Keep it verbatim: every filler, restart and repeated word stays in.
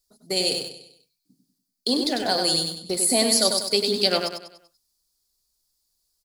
the internally the sense of taking care of